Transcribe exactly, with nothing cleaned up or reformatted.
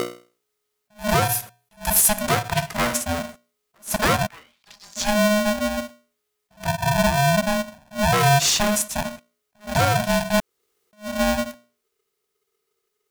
Счастье.